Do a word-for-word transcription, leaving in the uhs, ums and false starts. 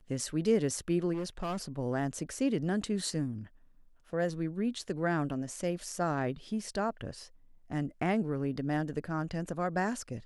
This we did as speedily as possible, and succeeded none too soon. For as we reached the ground on the safe side, he stopped us, and angrily demanded the contents of our basket.